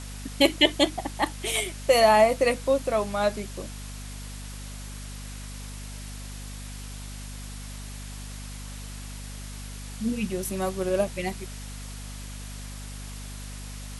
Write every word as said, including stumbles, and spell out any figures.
Te da estrés postraumático. Uy, yo sí me acuerdo de las penas que...